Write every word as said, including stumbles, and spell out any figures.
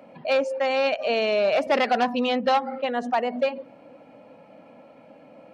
este, eh, este reconocimiento que nos parece